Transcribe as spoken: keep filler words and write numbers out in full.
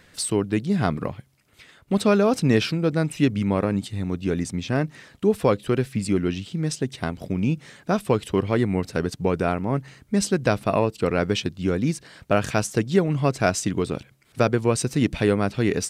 افسردگی همراهه. مطالعات نشون دادن توی بیمارانی که همودیالیز میشن دو فاکتور فیزیولوژیکی مثل کمخونی و فاکتورهای مرتبط با درمان مثل دفعات یا روش دیالیز بر خستگی اونها تأثیر گذاره و به واسطه پیامدهای